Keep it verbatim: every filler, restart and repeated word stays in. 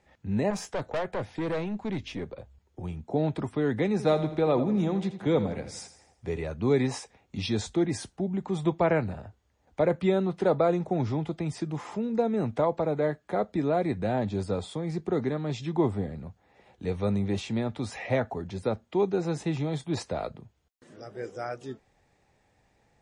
nesta quarta-feira em Curitiba. O encontro foi organizado pela União de Câmaras, vereadores e gestores públicos do Paraná. Para Piano, o trabalho em conjunto tem sido fundamental para dar capilaridade às ações e programas de governo, levando investimentos recordes a todas as regiões do estado. Na verdade,